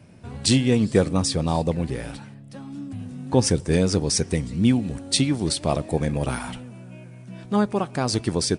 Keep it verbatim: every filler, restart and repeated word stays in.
Dia Internacional da Mulher. Com certeza você tem mil motivos para comemorar. Não é por acaso que você